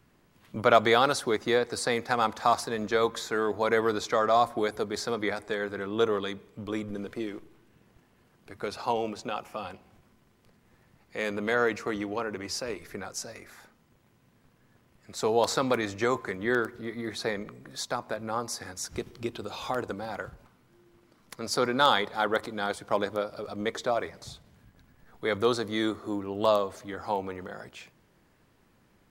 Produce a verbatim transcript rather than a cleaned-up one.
But I'll be honest with you, at the same time I'm tossing in jokes or whatever to start off with, there'll be some of you out there that are literally bleeding in the pew because home is not fun. And the marriage where you wanted to be safe, you're not safe. And so while somebody's joking, you're you're saying, stop that nonsense, get, get to the heart of the matter. And so tonight, I recognize we probably have a, a mixed audience. We have those of you who love your home and your marriage.